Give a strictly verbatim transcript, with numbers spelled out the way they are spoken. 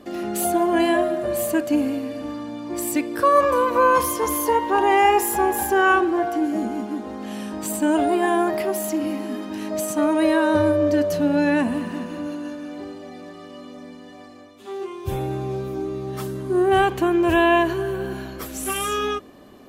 Sans rien se dire, c'est qu'on ne veut se séparer sans ça me dire, sans rien casser, sans rien détruire. La tendresse